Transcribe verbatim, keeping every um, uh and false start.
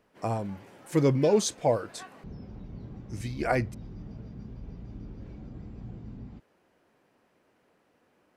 Um, for the most part, the idea